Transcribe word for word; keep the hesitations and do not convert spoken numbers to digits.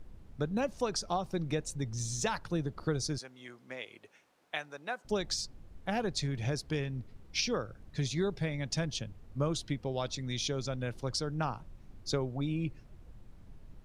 But Netflix often gets exactly the criticism you made. And the Netflix attitude has been, sure, because you're paying attention. Most people watching these shows on Netflix are not. So we